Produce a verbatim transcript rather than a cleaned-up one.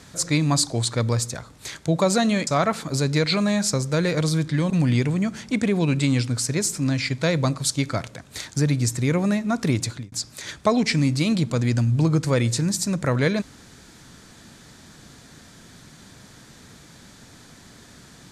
и Московской областях. По указанию ЦАРов задержанные создали разветвленное аккумулированию и переводу денежных средств на счета и банковские карты, зарегистрированные на третьих лиц. Полученные деньги под видом благотворительности направляли